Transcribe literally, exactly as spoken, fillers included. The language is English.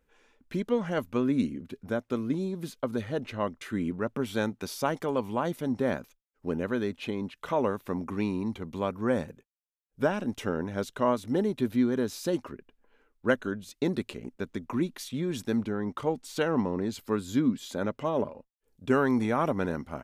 People have believed that the leaves of the hedgehog tree represent the cycle of life and death whenever they change color from green to blood red. That, in turn, has caused many to view it as sacred. Records indicate that the Greeks used them during cult ceremonies for Zeus and Apollo. During the Ottoman Empire,